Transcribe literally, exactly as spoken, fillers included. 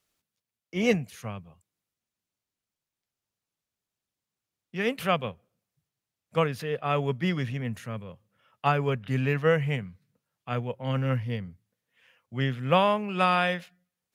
In trouble. You're in trouble. God is saying, I will be with him in trouble. I will deliver him. I will honor him. With long life